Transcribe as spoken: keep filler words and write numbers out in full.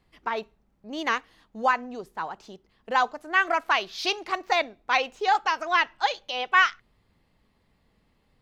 ไปนี่นะวันหยุดเสาร์อาทิตย์เราก็จะนั่งรถไฟชินคันเซ็นไปเที่ยวต่างจังหวัดเอ้ยเก๋ปะ